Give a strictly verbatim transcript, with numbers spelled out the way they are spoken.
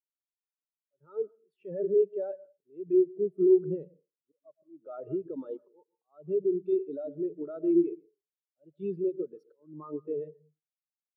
पठान शहर में क्या इतने बेवकूफ लोग हैं जो अपनी गाढ़ी कमाई को आधे दिन के इलाज में उड़ा देंगे। हर चीज में तो डिस्काउंट मांगते हैं।